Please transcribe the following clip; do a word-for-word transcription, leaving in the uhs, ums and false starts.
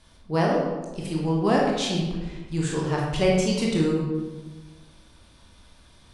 Well, if you will work cheap, you shall have plenty to do.